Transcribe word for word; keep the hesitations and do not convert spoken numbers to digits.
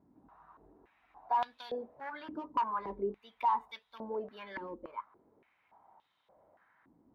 Tanto el público como la crítica aceptó muy bien la ópera.